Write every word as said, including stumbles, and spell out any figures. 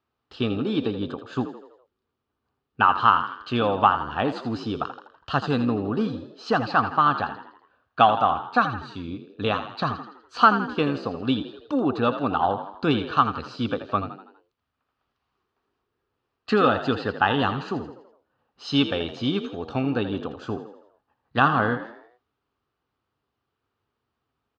挺立的一种树。哪怕只有碗来粗细吧，它却努力向上发展，高到丈许两丈，参天耸立，不折不挠，对抗着西北风。这就是白杨树，西北极普通的一种树。然而